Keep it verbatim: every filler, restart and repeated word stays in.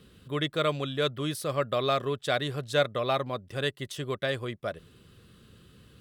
ଗୁଡ଼ିକର ମୂଲ୍ୟ ଦୁଇଶହ ଡଲାର୍‌ରୁ ଚାରିହଜାର ଡଲାର୍ ମଧ୍ୟରେ କିଛି ଗୋଟାଏ ହୋଇପାରେ ।